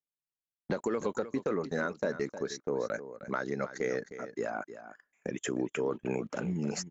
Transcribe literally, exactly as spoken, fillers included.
Da quello che ho capito l'ordinanza è del questore, immagino che abbia ricevuto ordini dal ministro.